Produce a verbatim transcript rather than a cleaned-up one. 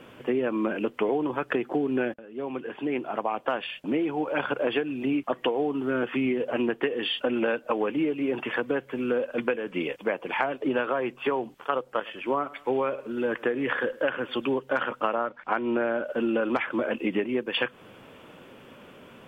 أيام للطعون، وهكا يكون يوم الاثنين أربعة عشر مايو هو آخر أجل للطعون في النتائج الأولية لانتخابات البلدية. بطبيعة الحال إلى غاية يوم ثلاثة عشر جوان هو التاريخ آخر صدور آخر قرار عن المحكمة الإدارية بشكل